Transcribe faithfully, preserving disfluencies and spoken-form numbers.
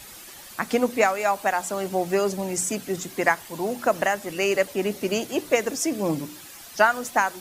Aqui no Piauí, a operação envolveu os municípios de Piracuruca, Brasileira, Piripiri e Pedro segundo. Já no estado